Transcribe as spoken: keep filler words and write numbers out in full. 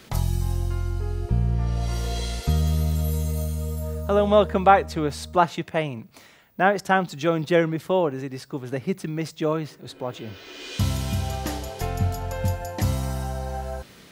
Hello and welcome back to A Splash of Paint. Now it's time to join Jeremy Ford as he discovers the hit and miss joys of splodging.